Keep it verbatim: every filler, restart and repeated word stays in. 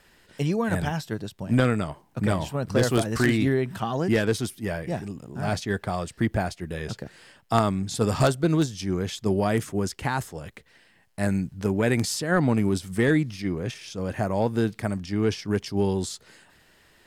And you weren't and, a pastor at this point? No, no, no. Okay, no. I just want to clarify. This was, this pre, was you're in college? Yeah, this was, yeah, yeah. last right. year of college, pre-pastor days. Okay. Um, so the husband was Jewish, the wife was Catholic, and the wedding ceremony was very Jewish, so it had all the kind of Jewish rituals.